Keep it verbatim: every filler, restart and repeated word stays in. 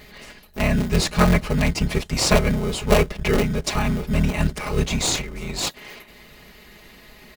And this comic from nineteen fifty-seven was ripe during the time of many anthology series.